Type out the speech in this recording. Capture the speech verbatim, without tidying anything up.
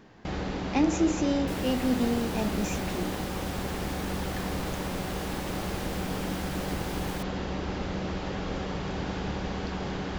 N C C, A P D, and E C P.